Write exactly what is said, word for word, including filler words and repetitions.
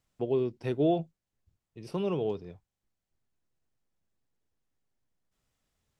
먹어도 되고 이제 손으로 먹어도 돼요.